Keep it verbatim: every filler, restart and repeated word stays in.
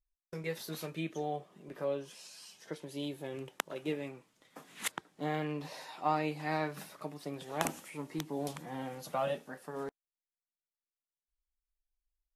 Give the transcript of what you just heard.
some gifts to some people because it's Christmas Eve and like giving. And I have a couple things wrapped for some people, and that's about it for